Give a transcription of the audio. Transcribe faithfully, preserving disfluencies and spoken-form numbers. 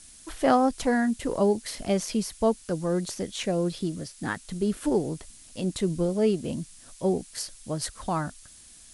Phil turned to Oakes as he spoke the words that showed he was not to be fooled into believing Oakes was Clark.